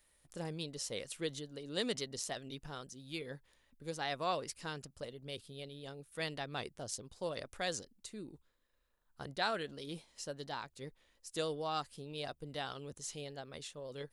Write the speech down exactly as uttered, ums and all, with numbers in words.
that I mean to say it's rigidly limited to seventy pounds a year, because I have always contemplated making any young friend I might thus employ a present, too. Undoubtedly, said the doctor, still walking me up and down with his hand on my shoulder,